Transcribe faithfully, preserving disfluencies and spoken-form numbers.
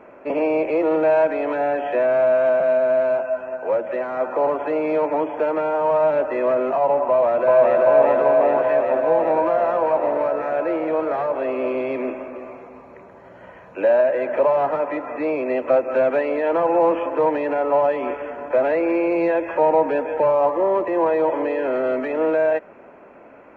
إلا بما شاء وسع كرسيه السماوات والأرض ولا يؤوده حفظهما وهو العلي العظيم لا إكراه في الدين قد تبين الرشد من الغي فمن يكفر بالطاغوت ويؤمن بالله